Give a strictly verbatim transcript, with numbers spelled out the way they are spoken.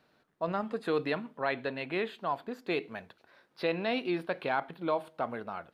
ഒന്നാമത്തെ ചോദ്യം, write the negation of the statement. Chennai is the capital of Tamil Nadu.